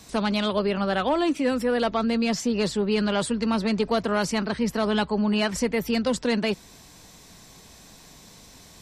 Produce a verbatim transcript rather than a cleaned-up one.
Esta mañana el Gobierno de Aragón, la incidencia de la pandemia sigue subiendo. En las últimas veinticuatro horas se han registrado en la comunidad setecientos treinta y